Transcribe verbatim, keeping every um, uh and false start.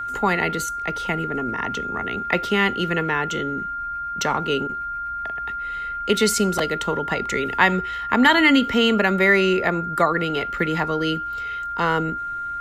point, I just, I can't even imagine running. I can't even imagine jogging. It just seems like a total pipe dream. I'm, I'm not in any pain, but I'm very, I'm guarding it pretty heavily. Um,